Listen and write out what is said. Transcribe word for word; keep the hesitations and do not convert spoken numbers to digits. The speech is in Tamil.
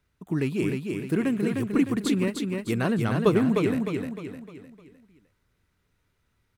குள்ளேயே திருடங்களை எப்படி பிடிச்சீங்க? என்னால நம்பவே முடியல.